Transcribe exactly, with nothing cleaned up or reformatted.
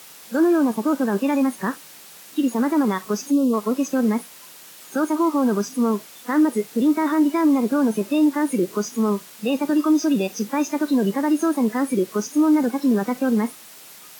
どのようなサポートが受けられますか？日々様々なご質問をお受けしております。操作方法のご質問、端末、プリンター版リターミナル等の設定に関するご質問、データ取り込み処理で失敗した時のリカバリ操作に関するご質問など多岐にわたっております。